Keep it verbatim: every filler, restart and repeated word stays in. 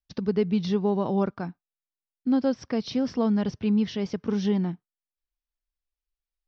чтобы добить живого орка, но тот вскочил, словно распрямившаяся пружина.